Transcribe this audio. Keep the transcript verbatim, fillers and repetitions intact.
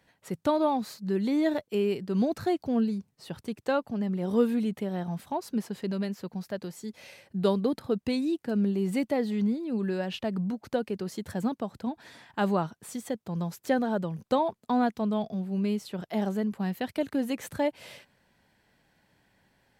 ces tendances de lire et de montrer qu'on lit sur TikTok. On aime les revues littéraires en France, mais ce phénomène se constate aussi dans d'autres pays comme les États-Unis, où le hashtag BookTok est aussi très important. À voir si cette tendance tiendra dans le temps. En attendant, on vous met sur erzen point f r quelques extraits